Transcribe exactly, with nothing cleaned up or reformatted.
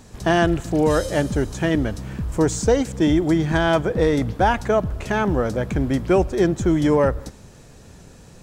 and for entertainment. For safety, we have a backup camera that can be built into your